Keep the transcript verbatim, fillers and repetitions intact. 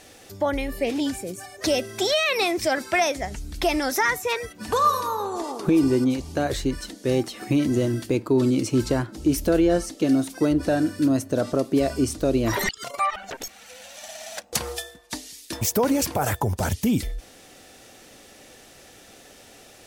ponen felices, que tienen sorpresas, que nos hacen ¡boom! Historias que nos cuentan nuestra propia historia. Historias para compartir.